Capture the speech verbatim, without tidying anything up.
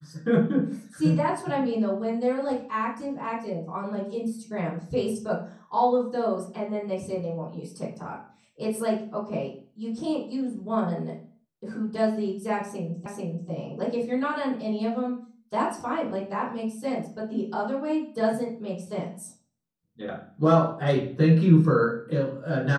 See, that's what I mean though, when they're like active, active on like Instagram, Facebook, all of those, and then they say they won't use TikTok. It's like, okay, you can't use one who does the exact same, same thing. Like if you're not on any of them, that's fine. Like that makes sense. But the other way doesn't make sense. Yeah. Well, hey, thank you for uh, now.